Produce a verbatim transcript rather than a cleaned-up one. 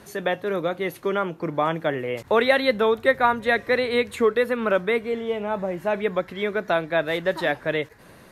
इससे बेहतर होगा कि इसको ना हम कुर्बान कर ले। और यार ये दाऊद के काम चेक करे, एक छोटे से मुरब्बे के लिए ना भाई साहब ये बकरियों का तंग कर रहा है। इधर चेक करे,